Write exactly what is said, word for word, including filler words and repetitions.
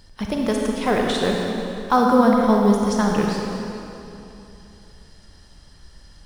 I think that's the carriage, sir. I'll go and call Mister Sanders.